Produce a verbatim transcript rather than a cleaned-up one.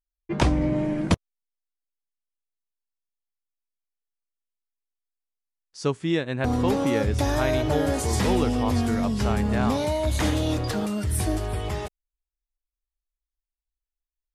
Sophia Enheadphobia is a tiny hole for roller coaster upside down.